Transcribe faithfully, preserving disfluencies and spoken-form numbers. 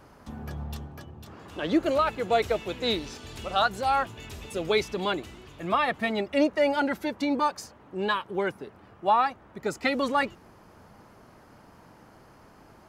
Now you can lock your bike up with these, but odds are it's a waste of money. In my opinion, anything under fifteen bucks, not worth it. Why? Because cables like